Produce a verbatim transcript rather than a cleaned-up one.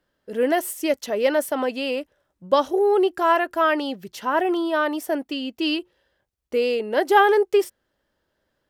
ऋणस्य चयनसमये बहूनि कारकाणि विचारणीयानि सन्ति इति ते न जानन्ति स्म।